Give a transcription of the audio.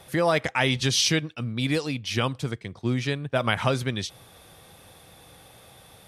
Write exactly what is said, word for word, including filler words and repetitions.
I feel like I just shouldn't immediately jump to the conclusion that my husband is